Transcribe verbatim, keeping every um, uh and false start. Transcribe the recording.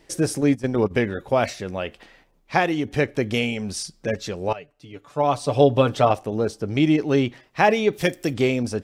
This leads into a bigger question. Like, how do you pick the games that you like? Do you cross a whole bunch off the list immediately? How do you pick the games that